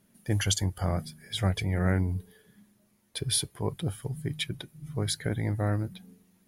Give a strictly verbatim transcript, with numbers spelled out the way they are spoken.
The interesting part is writing your own to support a full-featured voice coding environment.